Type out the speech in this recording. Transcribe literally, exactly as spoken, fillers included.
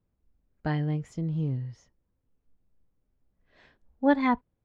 by Langston Hughes. What happened